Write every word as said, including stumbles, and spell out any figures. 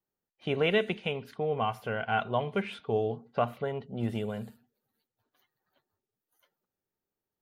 He later became schoolmaster at Longbush School, Southland, New Zealand.